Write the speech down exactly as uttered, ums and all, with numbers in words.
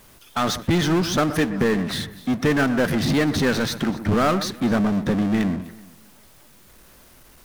Els pisos s'han fet vells i tenen deficiències estructurals i de manteniment.